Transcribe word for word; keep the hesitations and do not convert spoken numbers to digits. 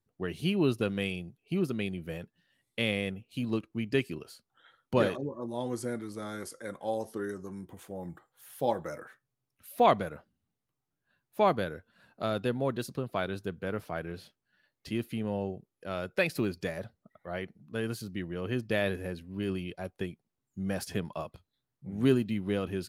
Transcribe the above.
where he was the main he was the main event and he looked ridiculous. But yeah, along with Xander Zayas, and all three of them performed far better. Far better. Far better. Uh, they're more disciplined fighters. They're better fighters. Teofimo, uh, thanks to his dad, right? Let's just be real. His dad has really, I think, messed him up. Really derailed his